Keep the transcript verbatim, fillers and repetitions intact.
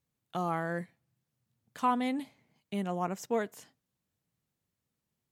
are common in a lot of sports.